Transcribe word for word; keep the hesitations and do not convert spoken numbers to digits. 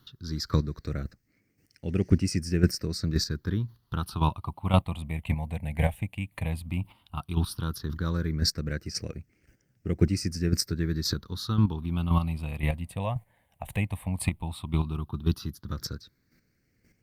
získal doktorát. Od roku devätnásťstoosemdesiattri pracoval ako kurátor zbierky modernej grafiky, kresby a ilustrácie v galérii mesta Bratislavy. V roku devätnásťstodeväťdesiatosem bol vymenovaný za jej riaditeľa a v tejto funkcii pôsobil do roku dvetisícdvadsať.